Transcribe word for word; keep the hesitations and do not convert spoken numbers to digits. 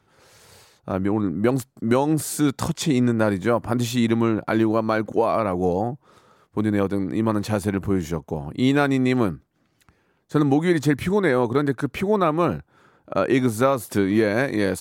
아, 오늘 명, 명스 터치에 있는 날이죠. 반드시 이름을 알리고 말 꼬아라고 본인의 어떤 임하는 자세를 보여주셨고, 이난이님은 저는 목요일이 제일 피곤해요. 그런데 그 피곤함을 아, exhaust, 예, 예,